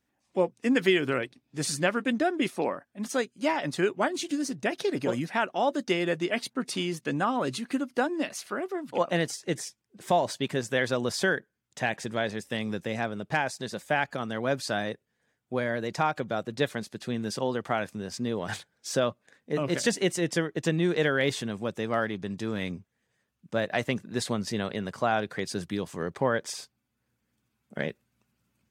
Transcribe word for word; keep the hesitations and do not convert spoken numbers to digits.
Well, in the video, they're like, this has never been done before. And it's like, yeah, Intuit, why didn't you do this a decade ago? Well, you've had all the data, the expertise, the knowledge. You could have done this forever ago. Well, and it's it's false because there's a Lacerte tax advisor thing that they have in the past. There's a F A Q on their website where they talk about the difference between this older product and this new one. So it, okay. it's just it's it's a it's a new iteration of what they've already been doing. But I think this one's, you know, in the cloud. It creates those beautiful reports, right?